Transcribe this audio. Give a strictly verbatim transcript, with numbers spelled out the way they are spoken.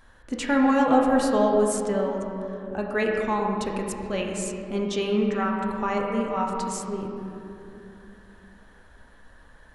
The turmoil of her soul was stilled. A great calm took its place, and Jane dropped quietly off to sleep.